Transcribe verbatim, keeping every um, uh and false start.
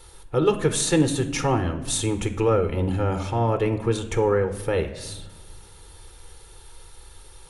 A look of sinister triumph seemed to glow in her hard inquisitorial face.